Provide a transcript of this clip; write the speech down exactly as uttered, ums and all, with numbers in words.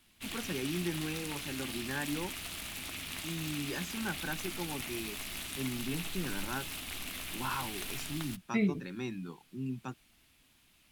Super Saiyajin de nuevo, o sea, el ordinario, y hace una frase como que en inglés que de verdad, wow, es un impacto Sí, tremendo, un impacto.